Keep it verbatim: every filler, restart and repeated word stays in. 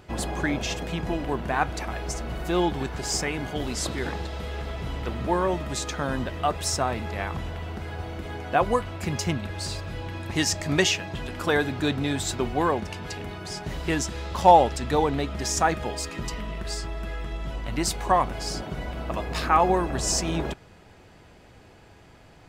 was preached, people were baptized and filled with the same Holy Spirit. The world was turned upside down. That work continues. His commission to declare the good news to the world continues. His call to go and make disciples continues. And his promise of a power received